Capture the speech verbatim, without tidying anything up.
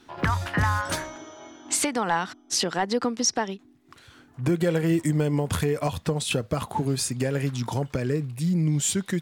Dans l'art. C'est dans l'art sur Radio Campus Paris. Deux galeries, une même entrée. Hortense, tu as parcouru ces galeries du Grand Palais. Dis-nous ce que